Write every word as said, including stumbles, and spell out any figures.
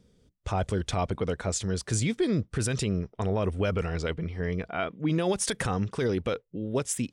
popular topic with our customers, because you've been presenting on a lot of webinars I've been hearing. Uh, we know what's to come, clearly, but what's the